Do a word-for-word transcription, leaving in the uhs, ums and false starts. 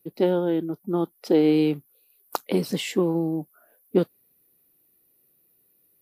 יותר נותנות איזשהו